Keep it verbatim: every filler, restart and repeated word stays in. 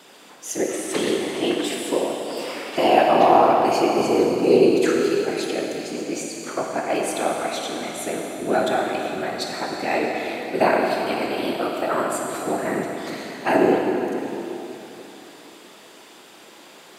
three, page four. There are, this is, this is a really tricky question. This is, this is a proper A-star question there, so well done if you managed to have a go without looking at any of the answer beforehand. Um,